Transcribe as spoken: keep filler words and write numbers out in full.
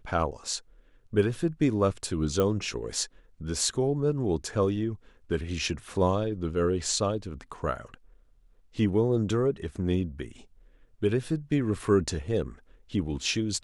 palace. But if it be left to his own choice, the schoolman will tell you that he should fly the very sight of the crowd. He will endure it if need be, but if it be referred to him, he will choose